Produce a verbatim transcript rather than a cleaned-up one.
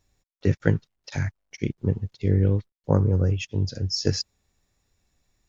different tack treatment materials, formulations, and systems.